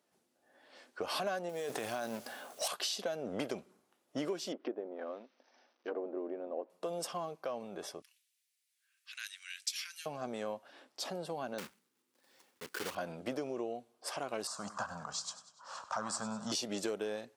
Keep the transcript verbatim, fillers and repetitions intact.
그 하나님에 대한 확실한 믿음, 이것이 있게 되면 여러분들 우리는 어떤 상황 가운데서도 하나님을 찬양하며 찬송하는 그러한 믿음으로 살아갈 수 있다는 것이죠. 다윗은 이십이 절에